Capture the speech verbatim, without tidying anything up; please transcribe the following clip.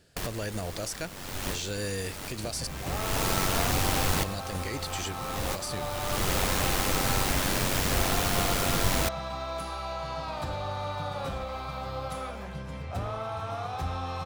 Padla jedna otázka, že keď vlastne na ten gate, čiže vlastne